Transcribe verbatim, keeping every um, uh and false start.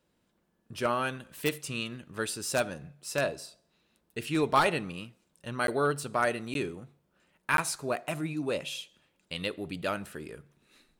John fifteen, verses seven says, "If you abide in me, and my words abide in you, ask whatever you wish, and it will be done for you."